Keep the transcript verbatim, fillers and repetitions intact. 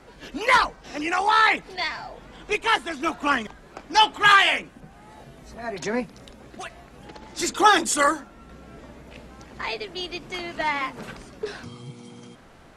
No! And you know why? No. Because there's no crying. No crying! What's the matter, Jimmy? What? She's crying, sir. I didn't mean to do that.